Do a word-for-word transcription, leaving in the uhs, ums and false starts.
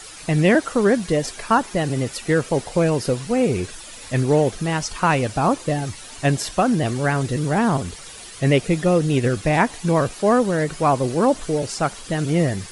and their Charybdis caught them in its fearful coils of wave, and rolled mast-high about them, and spun them round and round, and they could go neither back nor forward while the whirlpool sucked them in.